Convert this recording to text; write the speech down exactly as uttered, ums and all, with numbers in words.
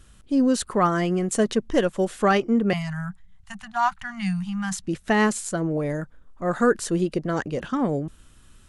He was crying in such a pitiful, frightened manner that the doctor knew he must be fast somewhere or hurt so he could not get home.